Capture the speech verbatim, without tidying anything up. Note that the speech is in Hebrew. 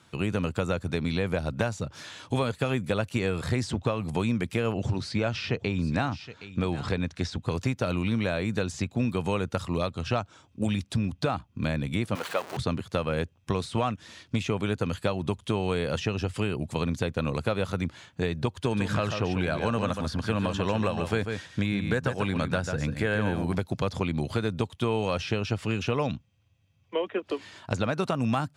יורית המרכז האקדמי לב והדסה, ובמחקר התגלה כי ערכי סוכר גבוהים בקרב אוכלוסייה שאינה מאובחנת כסוכרתית העלולים להעיד על סיכון גבוה לתחלואה קשה ולתמותה מהנגיף. המחקר פורסם בכתב העת פלוס וואן. מי שהוביל את המחקר הוא דוקטור אשר שפריר, הוא כבר נמצא איתנו על הקו יחד עם דוקטור מיכל שאולי אהרונוב, ואנחנו שמחים לומר שלום לרופא מבית החולים הדסה עין כרם ובקופת חולים מאוחדת, דוקטור אשר שפריר, שלום. בוקר טוב. אז למד אותנו מה